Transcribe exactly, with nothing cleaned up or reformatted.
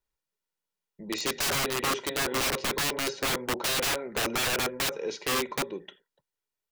Bisitaren iruzkinak lortzeko mezuen bukaeran galderaren bat eskegiko dut.